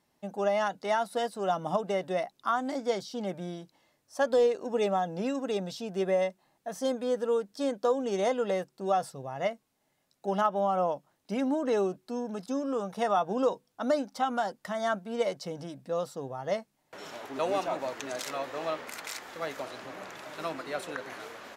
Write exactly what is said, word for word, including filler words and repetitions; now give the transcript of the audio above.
ကိုယ်တိုင်ကတရားစွဲဆိုတာမဟုတ်တဲ့အတွက်အားနည်းချက်ရှိနေပြီးဆက်သွယ်ဥပဒေမှာနည်းဥပဒေမရှိသေးပဲအစဉ်ပြေသလိုကျင့်သုံးနေတယ်လို့လည်းသူကဆိုပါတယ်ကိုလှဘုံကတော့ဒီမှုတွေကိုသူမကျူးလွန်ခဲ့ပါဘူးလို့အမိန့်ချမှတ်ခံရပြီးတဲ့အချိန်ထိပြောဆိုပါတယ်လုံးဝမဟုတ်ပါဘူးခင်ဗျာကျွန်တော်လုံးဝကျမကြီးကောင်စီထုတ်ကျွန်တော်မတရားဆွဲတဲ့ခင်ဗျာ